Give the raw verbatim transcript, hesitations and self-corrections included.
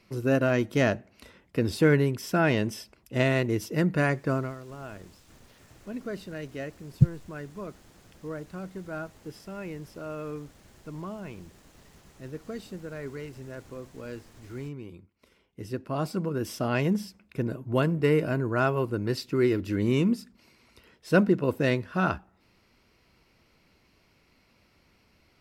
that I get concerning science and its impact on our lives. One question I get concerns my book, where I talked about the science of the mind. And the question that I raised in that book was dreaming. Is it possible that science can one day unravel the mystery of dreams? Some people think, ha,